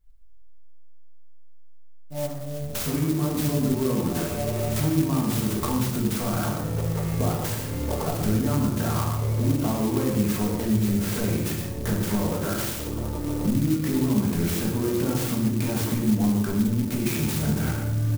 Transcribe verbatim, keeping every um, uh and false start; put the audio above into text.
Three months on the road, three months of a constant trial. But after Yamada, we are ready for anything fate can throw at us. New kilometers separate us from the Caspian One communication center.